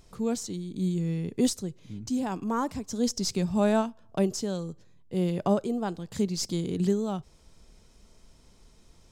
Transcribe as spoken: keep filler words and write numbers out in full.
kurs i, i øh, Østrig. Mm. De her meget karakteristiske, højreorienterede øh, og indvandrerkritiske ledere.